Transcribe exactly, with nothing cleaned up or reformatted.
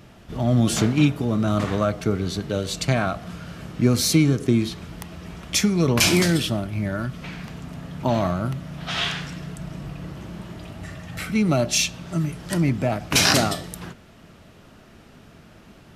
almost an equal amount of electrode as it does tap, you'll see that these two little ears on here are pretty much, let me, let me back this out.